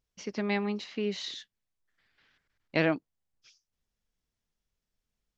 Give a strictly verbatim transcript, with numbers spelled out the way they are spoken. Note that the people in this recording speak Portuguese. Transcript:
Isso também é muito fixe. Era,